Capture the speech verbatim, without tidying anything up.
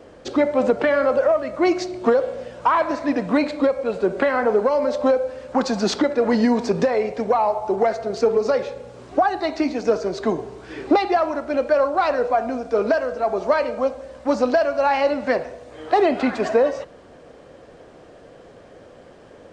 script was the parent of the early Greek script. Obviously, the Greek script is the parent of the Roman script, which is the script that we use today throughout the Western civilization. Why did they teach us this in school? Maybe I would have been a better writer if I knew that the letter that I was writing with was the letter that I had invented. They didn't teach us this.